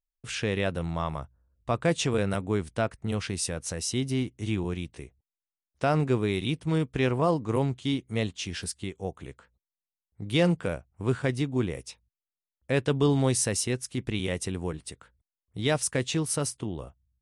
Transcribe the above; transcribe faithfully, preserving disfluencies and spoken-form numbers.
сидевшая рядом мама, покачивая ногой в такт несшейся от соседей Рио Риты. Танговые ритмы прервал громкий мальчишеский оклик. «Генка, выходи гулять!» Это был мой соседский приятель Вольтик. Я вскочил со стула.